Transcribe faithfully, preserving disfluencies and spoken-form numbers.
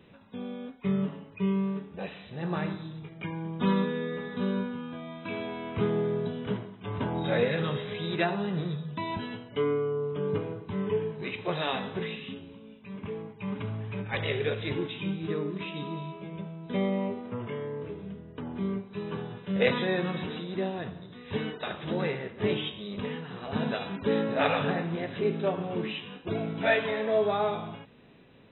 dnes nemají. To je jenom střídání, když pořád prší a někdo ti hučí do uší. Je to jenom střídání, ta tvoje dnešní nenálada za rohem je přitom už úplně nová.